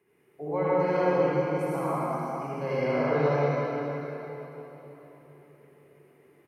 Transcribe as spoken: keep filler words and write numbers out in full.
Or the wind sounds in the air like